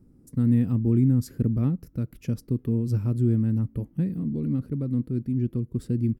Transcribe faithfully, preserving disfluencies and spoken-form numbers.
stane a bolí nás chrbát, tak často to zhadzujeme na to. Hej, a bolí ma chrbát, no to je tým, že toľko sedím.